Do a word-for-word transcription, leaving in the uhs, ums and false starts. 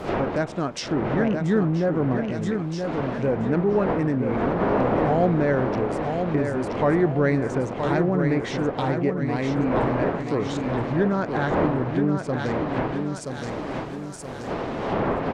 But that's not true. You're, right, you're never my enemy. You're never my the number one enemy of all marriages all is this part of your brain that says, I want to make sure I get my needs met first. And if you're not acting or doing something, doing something, doing something.